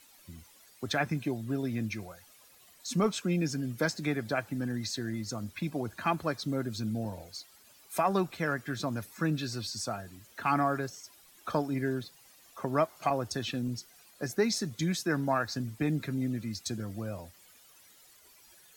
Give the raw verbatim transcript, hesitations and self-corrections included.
which I think you'll really enjoy. Smokescreen is an investigative documentary series on people with complex motives and morals. Follow characters on the fringes of society, con artists, cult leaders, corrupt politicians, as they seduce their marks and bend communities to their will.